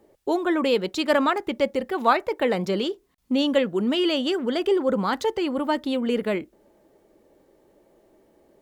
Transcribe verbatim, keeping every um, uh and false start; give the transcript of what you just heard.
உங்களுடைய வெற்றிகரமான திட்டத்திற்கு வாழ்த்துகள், அஞ்சலி. நீங்கள் உண்மையிலேயே உலகில் ஒரு மாற்றத்தை உருவாக்கியுள்ளீர்கள்.